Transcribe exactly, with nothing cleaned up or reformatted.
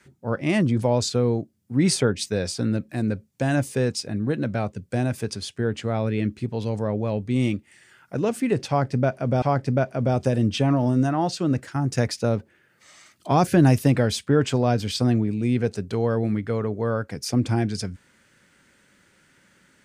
or and you've also researched this and the and the benefits and written about the benefits of spirituality and people's overall well-being. I'd love for you to talk about about talked about about that in general, and then also in the context of, often I think our spiritual lives are something we leave at the door when we go to work. It's sometimes it's a